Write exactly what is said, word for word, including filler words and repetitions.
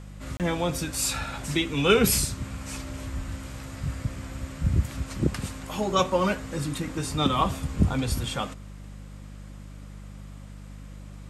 And once it's beaten loose, hold up on it as you take this nut off. I missed the shot.